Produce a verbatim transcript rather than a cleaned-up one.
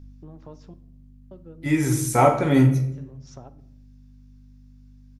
não fosse um jogando, né? Exatamente. Você não sabe.